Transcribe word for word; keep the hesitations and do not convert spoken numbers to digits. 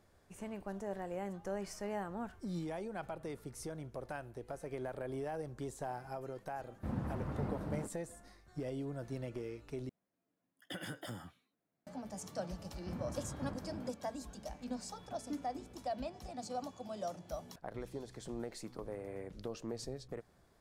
Dicen encuentro de realidad en toda historia de amor. Y hay una parte de ficción importante. Pasa que la realidad empieza a brotar a los pocos meses y ahí uno tiene que... que... como estas historias que escribís vos. Es una cuestión de estadística. Y nosotros estadísticamente nos llevamos como el orto. Hay relaciones que son un éxito de dos meses, pero...